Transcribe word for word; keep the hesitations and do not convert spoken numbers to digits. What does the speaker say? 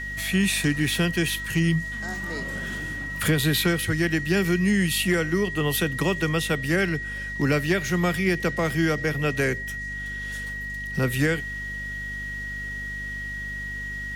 Fils et du Saint-Esprit. Amen. Frères et sœurs, soyez les bienvenus ici à Lourdes, dans cette grotte de Massabielle, où la Vierge Marie est apparue à Bernadette. La Vierge